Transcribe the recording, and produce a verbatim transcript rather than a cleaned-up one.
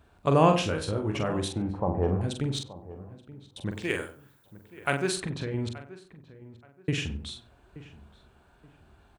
A large letter which I received from him has been clear, and this contains conditions.